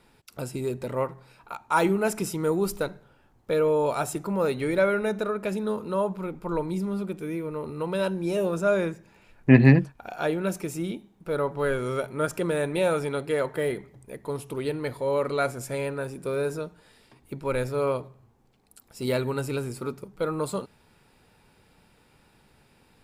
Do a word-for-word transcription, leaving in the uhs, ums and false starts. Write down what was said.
así de terror. A- Hay unas que sí me gustan, pero así como de yo ir a ver una de terror casi no, no, por, por lo mismo eso que te digo, no, no me dan miedo, ¿sabes? Ujú. Hay unas que sí, pero pues o sea, no es que me den miedo, sino que, ok, eh, construyen mejor las escenas y todo eso. Y por eso, sí, algunas sí las disfruto, pero no son,